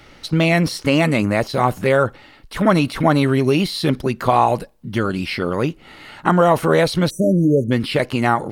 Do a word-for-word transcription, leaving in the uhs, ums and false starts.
Man Standing, that's off their twenty twenty release, simply called Dirty Shirley. I'm Ralph Rasmussen. You have been checking out